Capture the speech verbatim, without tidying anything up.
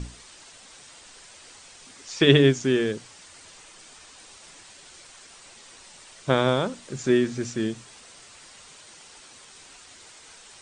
Sí, sí. Ajá, sí, sí, sí.